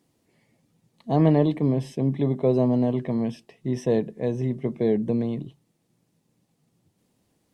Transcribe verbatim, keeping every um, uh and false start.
"I'm an alchemist simply because I'm an alchemist," he said as he prepared the meal.